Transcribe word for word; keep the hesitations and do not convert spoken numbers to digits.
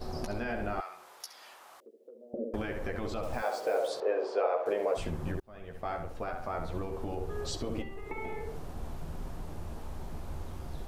And then um, the lick that goes up half steps is uh, pretty much you're, you're playing your five. The flat five is real cool, spooky.